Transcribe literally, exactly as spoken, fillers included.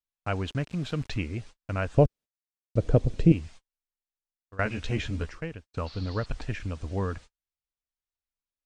I was making some tea, and I thought of a cup of tea. Her agitation betrayed itself in the repetition of the word.